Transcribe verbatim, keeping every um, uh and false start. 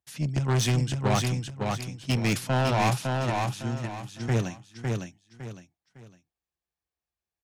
Female resumes walking, walking. He may fall off, fall off, trailing, trailing, trailing, trailing.